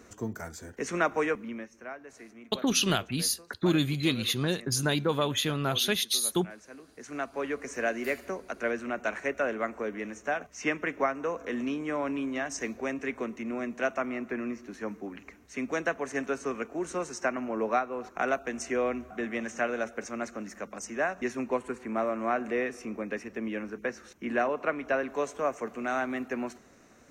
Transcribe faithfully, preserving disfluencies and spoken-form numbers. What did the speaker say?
Otóż napis, który widzieliśmy, znajdował się na sześć stóp siempre y cuando el niño o niña se encuentre y continúe en tratamiento en una institución pública. cincuenta por ciento de estos recursos están homologados a la pensión del bienestar de las personas con discapacidad y es un costo estimado anual de cincuenta y siete millones de pesos. Y la otra mitad del costo, afortunadamente, hemos